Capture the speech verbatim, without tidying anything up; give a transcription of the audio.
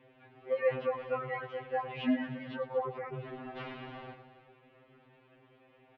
因为这份gerçekten düşünen birçok korkuyoruz.